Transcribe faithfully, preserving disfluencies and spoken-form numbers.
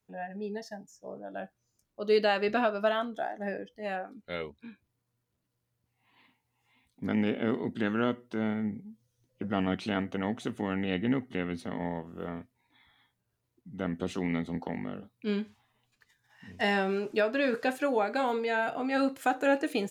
eller är det mina känslor eller, och det är där vi behöver varandra, eller hur? Det är... oh. Men upplever du att eh, ibland att klienterna också får en egen upplevelse av eh, den personen som kommer? Mm. Mm. Um, jag brukar fråga om jag, om jag uppfattar att det finns